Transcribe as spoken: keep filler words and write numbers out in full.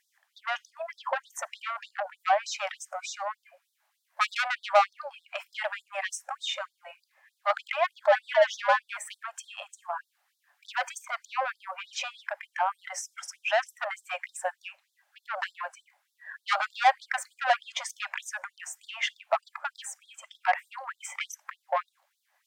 Реагировать хочется приемлемо убивающей растущей луны. Подъемники волнений в первые дни растущей луны благодаря не планируя желание события этих. Его действие днем не увеличение капитала и ресурсов женственности и красоты вы не удаете. Благоприятные косметологические процедуры, стрижки, покупка косметики, парфюма и средств по иконе.